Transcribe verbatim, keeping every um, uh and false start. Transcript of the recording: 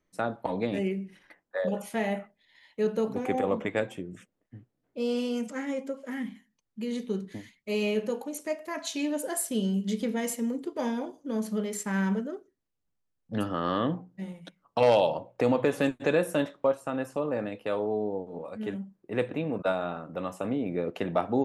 sabe, com alguém, Sei. Boto fé. Eu tô do que pelo com. aplicativo. em- Ai, eu tô. Ai, de tudo. Hum. É, eu tô com expectativas, assim, de que vai ser muito bom nosso rolê sábado. Aham. É. Ó, tem uma pessoa interessante que pode estar nesse rolê, né? Que é o aquele. Hum. Ele é primo da, da nossa amiga, aquele barbudo.